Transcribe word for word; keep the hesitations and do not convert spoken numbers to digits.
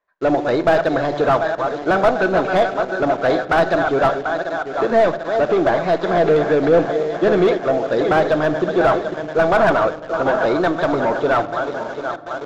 là một tỷ ba trăm mười hai triệu đồng, lăn bánh tỉnh thành khác là một tỷ ba trăm triệu đồng. Tiếp theo là phiên bản hai chấm hai D Premium với niêm yết là một tỷ ba trăm hai mươi chín triệu đồng, lăn bánh Hà Nội là một tỷ năm trăm mười một triệu đồng.